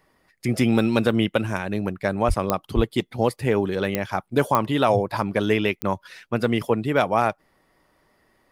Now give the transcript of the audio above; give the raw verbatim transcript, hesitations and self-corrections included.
จริงๆมันมันจะมีปัญหาหนึ่งเหมือนกันว่าสำหรับธุรกิจโฮสเทลหรืออะไรเงี้ยครับด้วยความที่เราทำกันเล็กๆเนาะมันจะมีคนที่แบบว่า